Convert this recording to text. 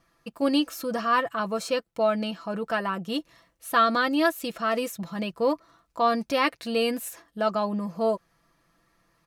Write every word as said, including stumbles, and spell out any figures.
शैक्षिक सुधार आवश्यक पर्नेहरूका लागि सामान्य सिफारिस भनेको कन्ट्याक्ट लेन्स लगाउनु हो।